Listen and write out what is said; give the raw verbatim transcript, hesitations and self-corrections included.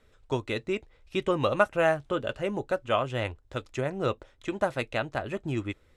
Cô kể tiếp, khi tôi mở mắt ra, tôi đã thấy một cách rõ ràng, thật choáng ngợp, chúng ta phải cảm tạ rất nhiều việc.